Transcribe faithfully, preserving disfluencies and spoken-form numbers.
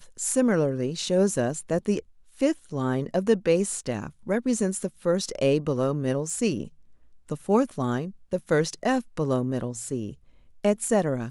similarly shows us that the fifth line of the bass staff represents the first A below middle C, the fourth line the first F below middle C, et cetera.